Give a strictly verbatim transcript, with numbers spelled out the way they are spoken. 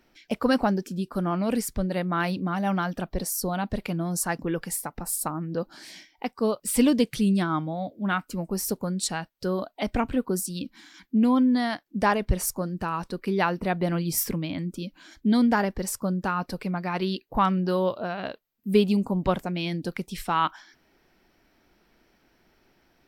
È come quando ti dicono non rispondere mai male a un'altra persona perché non sai quello che sta passando. Ecco, se lo decliniamo un attimo questo concetto, è proprio così. Non dare per scontato che gli altri abbiano gli strumenti, non dare per scontato che magari quando eh, vedi un comportamento che ti fa